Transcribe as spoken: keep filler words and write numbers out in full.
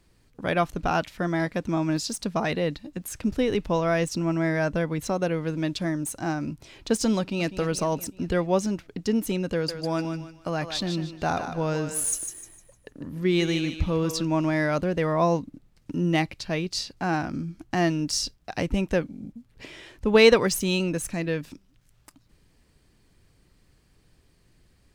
right off the bat for America at the moment is just divided. It's completely polarized in one way or other. We saw that over the midterms. Um, just in looking at the results, there wasn't, it didn't seem that there was one election that was really posed in one way or other. They were all neck tight. Um, and I think that the way that we're seeing this kind of